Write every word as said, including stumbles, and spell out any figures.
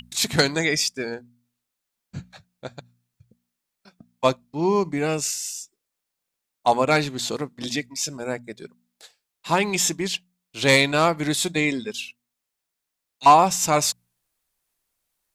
Küçük önüne geçti. Bak bu biraz avaraj bir soru. Bilecek misin merak ediyorum. Hangisi bir R N A virüsü değildir? A. SARS